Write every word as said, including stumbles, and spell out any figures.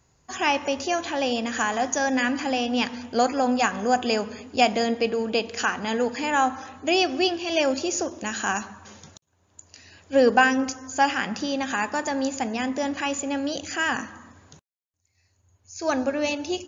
ใครไปเที่ยวทะเลนะคะแล้วเจอน้ำทะเลเนี่ยลดลงอย่างรวดเร็วอย่าเดินไปดูเด็ดขาดนะลูกให้เรารีบวิ่งให้เร็วที่สุดนะคะหรือบางสถานที่นะคะก็จะมีสัญญาณเตือนภัยสึนามิค่ะส่วนบริเวณที่